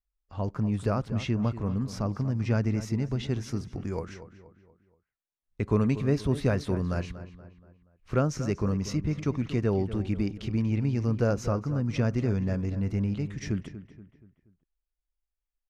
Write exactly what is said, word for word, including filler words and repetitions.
Halkın yüzde altmışı Macron'un salgınla mücadelesini başarısız buluyor. Ekonomik ve sosyal sorunlar. Fransız ekonomisi pek çok ülkede olduğu gibi iki bin yirmi yılında salgınla mücadele önlemleri nedeniyle küçüldü.